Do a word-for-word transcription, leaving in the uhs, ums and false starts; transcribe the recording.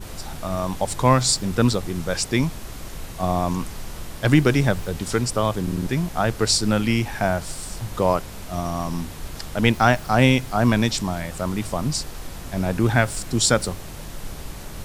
Um, of course, in terms of investing, um, everybody have a different style of investing. I personally have got, um, I mean, I, I, I manage my family funds, and I do have two sets of